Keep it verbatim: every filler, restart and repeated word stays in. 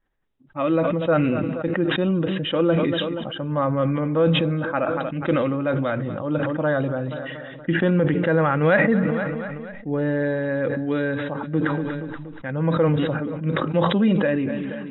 هقول لك مثلا فكرة فيلم، بس مش هقول لك اسمه عشان ما ما ما نضمنش ان انا حرقت. ممكن اقوله لك بعدين، اقول لك اتفرج عليه بعدين. في فيلم بيتكلم عن واحد و... وصاحبته، يعني هما كانوا متصاحب- متخ- مخطوبين تقريبا.